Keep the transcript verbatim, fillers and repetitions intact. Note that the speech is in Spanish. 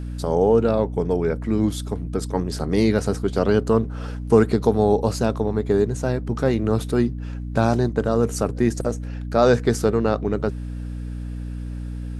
ahora o cuando voy a clubs con, pues, con mis amigas a escuchar reggaetón, porque como, o sea, como me quedé en esa época y no estoy tan enterado de los artistas, cada vez que suena una, una canción